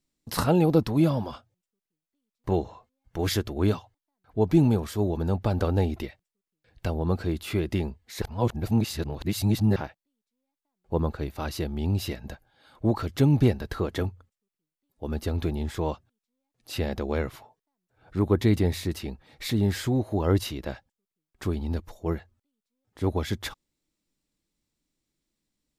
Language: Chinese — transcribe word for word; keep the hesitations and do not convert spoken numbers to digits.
残留的毒药吗？不，不是毒药。我并没有说我们能办到那一点，但我们可以确定是奥的风险的新心态。我们可以发现明显的、无可争辩的特征。我们将对您说，亲爱的威尔夫，如果这件事情是因疏忽而起的，注意您的仆人；如果是